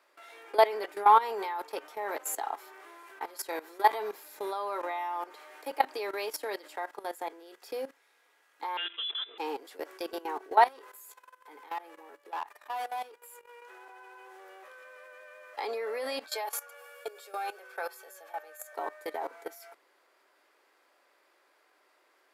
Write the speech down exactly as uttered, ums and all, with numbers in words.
letting the drawing now take care of itself. I just sort of let them flow around, pick up the eraser or the charcoal as I need to, and change with digging out whites and adding more black highlights. And you're really just enjoying the process of having sculpted out this